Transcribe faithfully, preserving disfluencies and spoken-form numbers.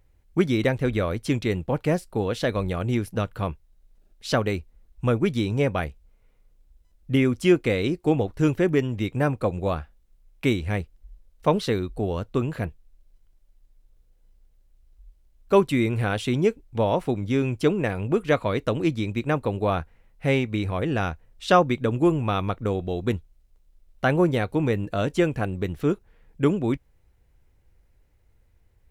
Quý vị đang theo dõi chương trình podcast của Sài Gòn Nhỏ News chấm com. Sau đây, mời quý vị nghe bài Điều chưa kể của một thương phế binh Việt Nam Cộng Hòa, kỳ hai, phóng sự của Tuấn Khanh. Câu chuyện hạ sĩ nhất Võ Phùng Dương chống nạn bước ra khỏi Tổng y viện Việt Nam Cộng Hòa hay bị hỏi là sao biệt động quân mà mặc đồ bộ binh. Tại ngôi nhà của mình ở Trân Thành, Bình Phước, đúng buổi